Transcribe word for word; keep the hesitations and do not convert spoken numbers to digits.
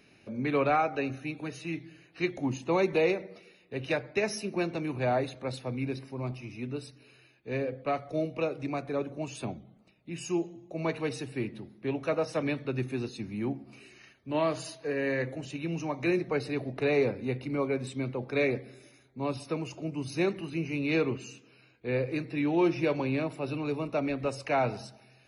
melhorada, enfim, com esse recurso. Então a ideia é que até cinquenta mil reais para as famílias que foram atingidas é, para a compra de material de construção. Isso como é que vai ser feito? Pelo cadastramento da Defesa Civil. Nós é, conseguimos uma grande parceria com o CREA, e aqui meu agradecimento ao CREA. Nós estamos com duzentos engenheiros é, entre hoje e amanhã fazendo um levantamento das casas